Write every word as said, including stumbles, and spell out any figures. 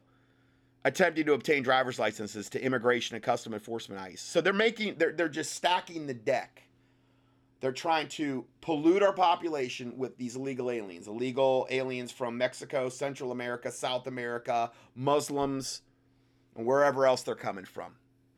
attempting to obtain driver's licenses to Immigration and Customs Enforcement ICE. So they're making, they're, they're just stacking the deck. They're trying to pollute our population with these illegal aliens, illegal aliens from Mexico, Central America, South America, Muslims, and wherever else they're coming from.